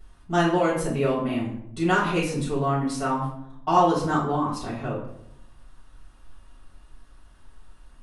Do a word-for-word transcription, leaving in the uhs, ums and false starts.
"My lord," said the old man, "do not hasten to alarm yourself. All is not lost, I hope."